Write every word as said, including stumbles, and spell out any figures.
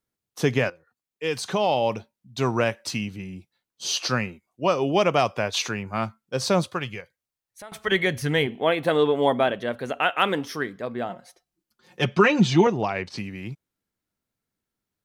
together. It's called DirecTV Stream. What what about that stream, huh? That sounds pretty good. Sounds pretty good to me. Why don't you tell me a little bit more about it, Jeff? Because I'm intrigued, I'll be honest. It brings your live T V